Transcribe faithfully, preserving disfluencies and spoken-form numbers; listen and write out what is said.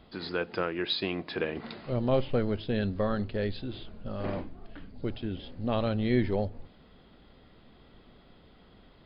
that uh, you're seeing today? Well, mostly we're seeing burn cases, uh, which is not unusual.